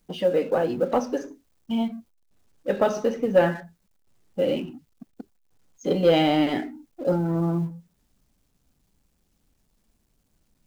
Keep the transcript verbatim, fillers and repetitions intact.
Deixa eu ver, Guaíba. Eu posso, pes... é. eu posso pesquisar. Peraí. Se ele é... Hum...